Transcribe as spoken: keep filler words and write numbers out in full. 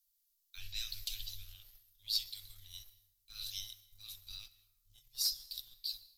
Albert de Calvimont, musique de Gomy, Paris, Barba, mille huit cent trente.